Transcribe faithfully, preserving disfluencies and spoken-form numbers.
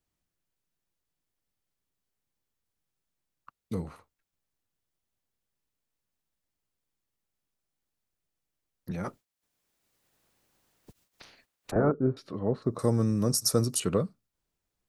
Oh, ja. Der ist rausgekommen neunzehnhundertzweiundsiebzig, oder?